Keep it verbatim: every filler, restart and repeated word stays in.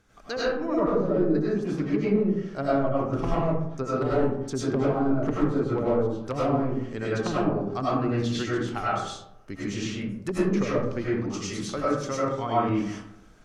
Uh, more or less, this is the beginning uh, of the path that led to Diana, Princess of Wales, dying in a tunnel underneath the streets of Paris, because she didn't trust people that she was supposed to trust, that is,